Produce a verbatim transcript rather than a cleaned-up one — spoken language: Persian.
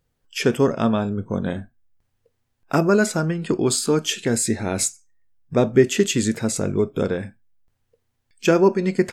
چطور عمل میکنه؟ اول از همه این که استاد چه کسی هست و به چه چیزی تسلط داره؟ جواب اینه که